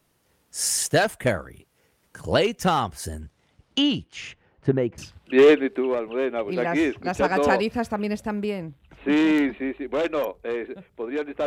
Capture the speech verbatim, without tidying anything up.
Steph Curry, Klay Thompson, each to make... Bien, y tú, Almudena, pues y aquí las, las agachadizas también están bien. Sí, sí, sí. Bueno, eh, podrían estar